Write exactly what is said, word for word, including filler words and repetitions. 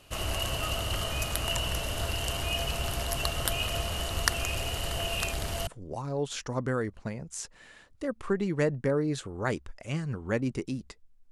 Wild strawberry plants, they're pretty red berries ripe and ready to eat.